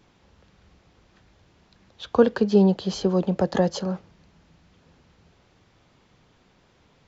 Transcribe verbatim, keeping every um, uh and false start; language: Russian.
сколько денег я сегодня потратила